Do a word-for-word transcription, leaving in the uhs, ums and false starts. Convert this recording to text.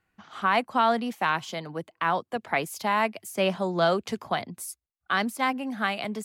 High quality fashion without the price tag. Say hello to Quince. I'm snagging high-end